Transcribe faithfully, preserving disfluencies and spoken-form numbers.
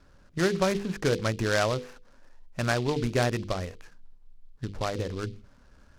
"Your advice is good, my dear Alice, and I will be guided by it," replied Edward.